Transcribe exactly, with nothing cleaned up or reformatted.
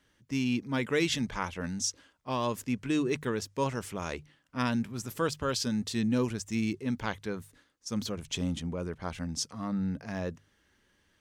the migration patterns of the blue Icarus butterfly and was the first person to notice the impact of some sort of change in weather patterns on uh,